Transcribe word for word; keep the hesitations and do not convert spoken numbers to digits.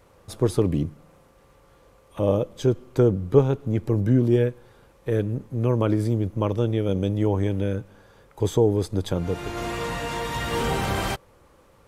për Serbinë, që të bëhet një përmbyllje e normalizimit të marrëdhënieve me njohjen e Kosovës në qendër.